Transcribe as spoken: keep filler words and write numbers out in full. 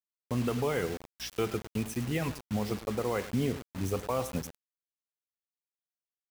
Он добавил, что этот инцидент может подорвать мир, безопасность